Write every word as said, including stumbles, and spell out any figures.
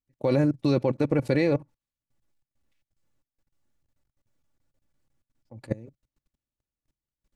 ¿Cuál es el- tu deporte preferido? Ok.